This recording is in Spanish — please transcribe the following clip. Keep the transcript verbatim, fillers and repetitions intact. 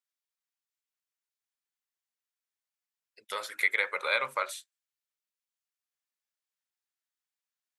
Entonces, ¿qué crees, verdadero o falso?